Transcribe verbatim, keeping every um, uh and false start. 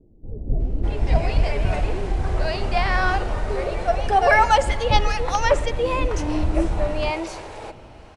Keep going. Ready? Going down. Ready? Go, we're almost at the end. We're almost at the end. From the end.